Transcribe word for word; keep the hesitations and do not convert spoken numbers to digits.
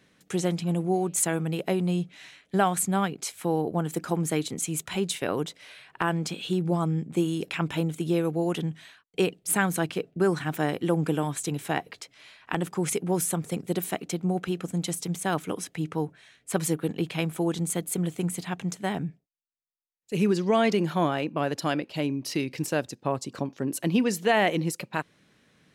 presenting an awards ceremony only last night for one of the comms agencies, Pagefield, and he won the Campaign of the Year award, and it sounds like it will have a longer lasting effect. And of course, it was something that affected more people than just himself. Lots of people subsequently came forward and said similar things had happened to them. So he was riding high by the time it came to Conservative Party conference, and he was there in his capacity